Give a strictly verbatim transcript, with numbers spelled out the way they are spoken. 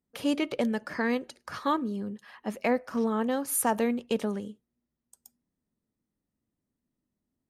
Located in the current "commune" of Ercolano, southern Italy.